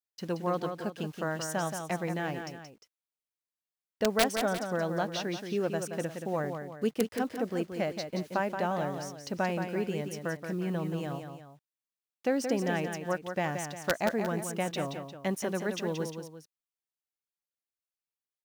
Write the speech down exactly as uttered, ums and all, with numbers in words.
to the world of cooking for ourselves every night. Though restaurants were a luxury few of us could afford, we could comfortably pitch in five dollars to buy ingredients for a communal meal. Thursday nights worked best for everyone's schedule, and so the ritual was